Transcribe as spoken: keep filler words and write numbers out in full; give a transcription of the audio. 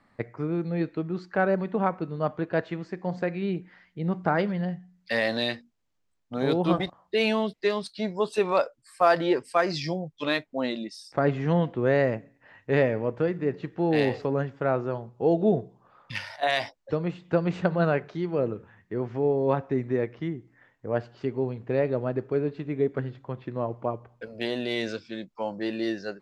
É que no YouTube os caras é muito rápido. No aplicativo você consegue ir no time, né? É, né? No Porra. YouTube tem uns, tem uns que você faria, faz junto, né, com eles. Faz junto, é. É, uma doideira. Tipo é. Solange Frazão. Ô, Gu. É. Estão me, tão me chamando aqui, mano. Eu vou atender aqui. Eu acho que chegou a entrega, mas depois eu te ligo aí pra gente continuar o papo. Beleza, Filipão, beleza.